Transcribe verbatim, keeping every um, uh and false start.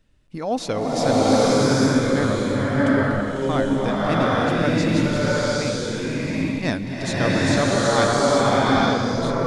He also ascended the Pharaoh to a point higher than any of his predecessors had attained, and discovered several islands and mountains